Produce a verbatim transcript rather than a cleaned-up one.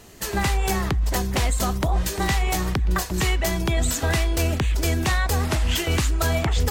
Такая свободная, от тебя не звони, не надо, жизнь моя, что